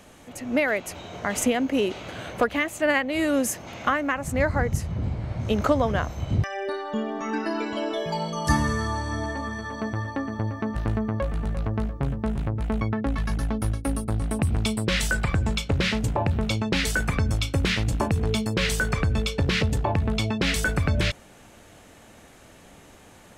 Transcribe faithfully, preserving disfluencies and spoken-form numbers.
Merritt, R C M P. For Castanet News, I'm Madison Earhart in Kelowna.